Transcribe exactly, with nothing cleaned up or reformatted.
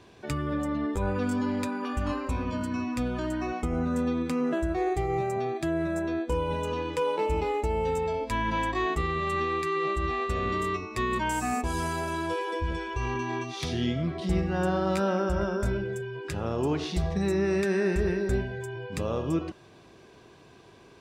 新奇な顔してまぶた